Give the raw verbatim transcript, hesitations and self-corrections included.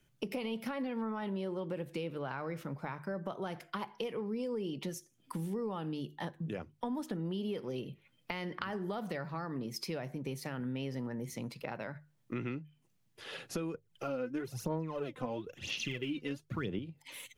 it kind of, it kind of reminded me a little bit of David Lowery from Cracker, but like I, it really just grew on me uh, yeah. almost immediately. And I love their harmonies too. I think they sound amazing when they sing together. Mm-hmm. So uh, there's a song on it called Shitty is Pretty.